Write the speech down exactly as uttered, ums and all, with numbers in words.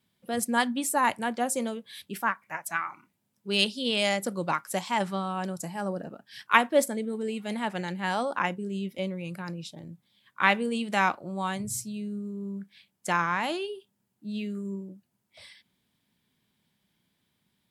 But not beside, not just, you know, the fact that um we're here to go back to heaven or to hell or whatever. I personally don't believe in heaven and hell. I believe in reincarnation. I believe that once you die, you